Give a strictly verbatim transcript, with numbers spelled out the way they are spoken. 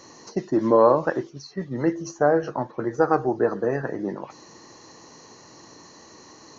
La société maure est issue du métissage entre les Arabo-Berbères et les Noirs.